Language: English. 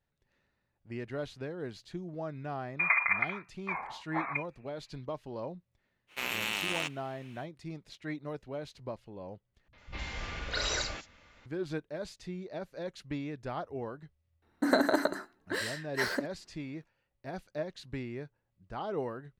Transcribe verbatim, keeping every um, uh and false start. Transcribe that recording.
The address there is two one nine nineteenth Street Northwest in Buffalo. And two one nine nineteenth Street Northwest, Buffalo. Visit S T F X B dot org. Again, that is S T F X B dot org.